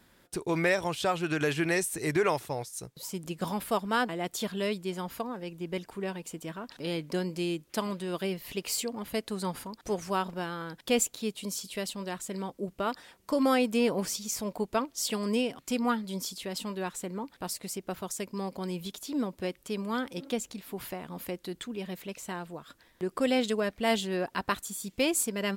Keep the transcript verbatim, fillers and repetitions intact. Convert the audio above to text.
au maire en charge de la jeunesse et de l'enfance. C'est des grands formats, elle attire l'œil des enfants avec des belles couleurs, et cetera. Et elle donne des temps de réflexion en fait aux enfants pour voir ben, qu'est-ce qui est une situation de harcèlement ou pas, comment aider aussi son copain si on est témoin d'une situation de harcèlement, parce que c'est pas forcément qu'on est victime, mais on peut être témoin et qu'est-ce qu'il faut faire en fait, tous les réflexes à avoir. Le collège de Waplage a participé, c'est Madame